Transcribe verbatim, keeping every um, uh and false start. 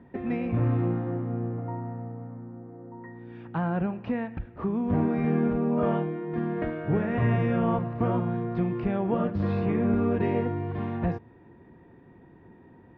me. I don't care who you are, where you're from, don't care what you did.